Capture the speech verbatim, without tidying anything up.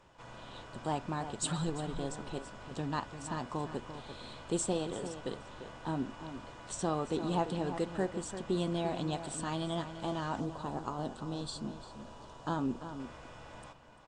The black market's really what it is. Okay, they're not. It's not gold, but they say it is. But um, so that you have to have a good purpose to be in there, and you have to sign in and out and require all information. Um,